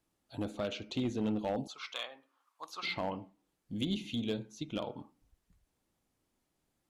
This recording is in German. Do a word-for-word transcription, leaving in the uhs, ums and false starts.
eine falsche These in den Raum zu stellen und zu schauen, wie viele sie glauben.